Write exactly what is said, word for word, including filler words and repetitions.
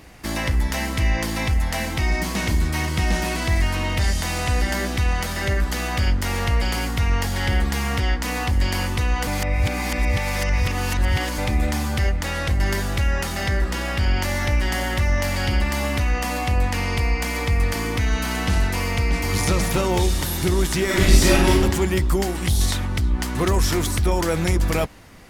За столом друзей я отвлекусь, брошу в стороны про